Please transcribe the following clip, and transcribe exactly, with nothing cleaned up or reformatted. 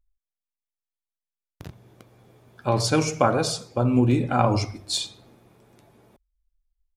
Els seus pares van morir a Auschwitz.